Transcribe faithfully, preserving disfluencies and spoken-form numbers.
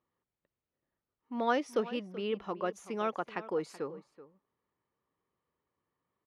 মই শ্বহীদ বীৰ ভগৎ সিঙৰ কথা কৈছোঁ।